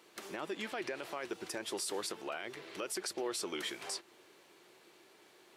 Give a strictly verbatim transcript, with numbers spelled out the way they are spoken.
Now that you've identified the potential source of lag, let's explore solutions.